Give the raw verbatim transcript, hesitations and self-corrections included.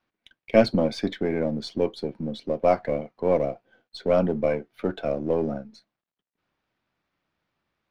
Kasma is situated on the slopes of Moslavačka Gora, surrounded by fertile lowlands.